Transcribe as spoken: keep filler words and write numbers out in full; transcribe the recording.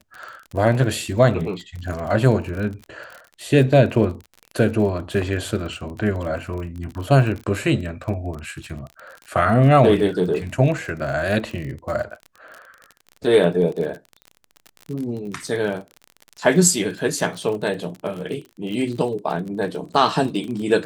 完了这个习惯已经嗯形成了。而且我觉得现在做在做这些事的时候，对于我来说已经不算是不是一件痛苦的事情了，反而让我对觉得挺对对对充实的，哎，挺愉快的。对呀、对呀、对呀、嗯，这个还是喜很享受那种呃，诶，你运动完那种大汗淋漓的